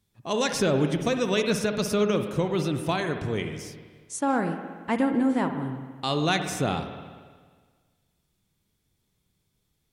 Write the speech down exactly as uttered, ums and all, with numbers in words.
Alexa, would you play the latest episode of Cobras and Fire, please? Sorry, I don't know that one. Alexa.